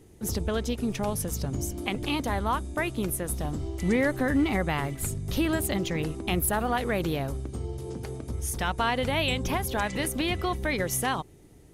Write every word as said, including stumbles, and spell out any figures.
stability control systems, an anti-lock braking system, rear curtain airbags, keyless entry, and satellite radio. Stop by today and test drive this vehicle for yourself.